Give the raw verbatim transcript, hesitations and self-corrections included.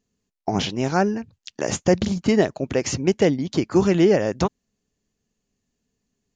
En général, la stabilité d'un complexe métallique est corrélée à la densité.